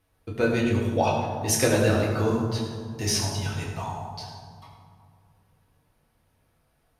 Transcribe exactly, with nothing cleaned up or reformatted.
Le pavé du roi escaladèrent les côtes, descendirent les pentes.